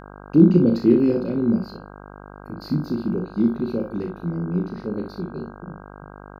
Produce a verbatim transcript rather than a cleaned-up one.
Dunkle Materie hat eine Masse, entzieht sich jedoch jeglicher elektromagnetischer Wechselwirkung.